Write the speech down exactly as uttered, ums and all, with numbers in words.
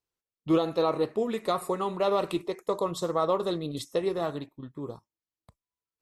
Durante la República fue nombrado arquitecto conservador del Ministerio de Agricultura.